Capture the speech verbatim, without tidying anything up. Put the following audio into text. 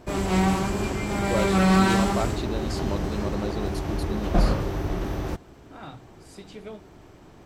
Eu acho que uma partida nesse modo demora mais ou menos quantos minutos? Ah, se tiver um